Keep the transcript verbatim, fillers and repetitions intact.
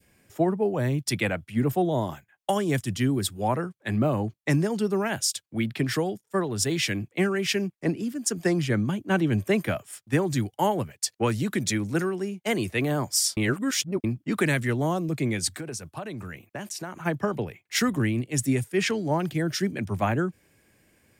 Affordable way to get a beautiful lawn. All you have to do is water and mow, and they'll do the rest. Weed control, fertilization, aeration, and even some things you might not even think of. They'll do all of it, while you can do literally anything else. You can have your lawn looking as good as a putting green. That's not hyperbole. TruGreen is the official lawn care treatment provider